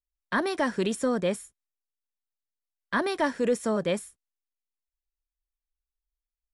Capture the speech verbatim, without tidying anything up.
雨が降りそうです。雨が降るそうです。